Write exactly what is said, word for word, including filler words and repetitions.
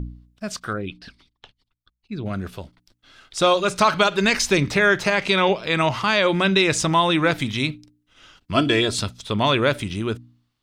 That's great. He's wonderful. So let's talk about the next thing. Terror attack in, o- in Ohio. Monday, a Somali refugee. Monday, a Somali refugee with